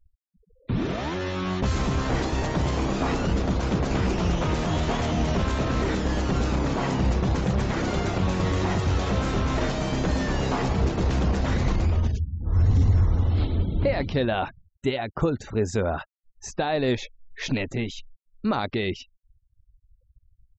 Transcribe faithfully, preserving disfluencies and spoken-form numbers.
Hairkiller, der Kultfriseur. Stylisch, schnittig, mag ich.